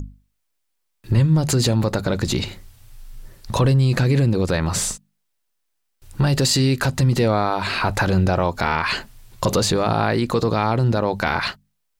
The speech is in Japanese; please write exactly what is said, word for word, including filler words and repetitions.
年末ジャンボ宝くじ、これに限るんでございます。毎年買ってみては当たるんだろうか、今年はいいことがあるんだろうか、